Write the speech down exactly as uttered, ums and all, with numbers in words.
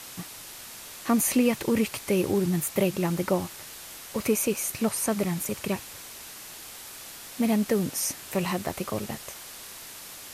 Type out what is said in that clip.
Han slet och ryckte i ormens dreglande gap och till sist lossade den sitt grepp. Med en duns föll Hedda till golvet.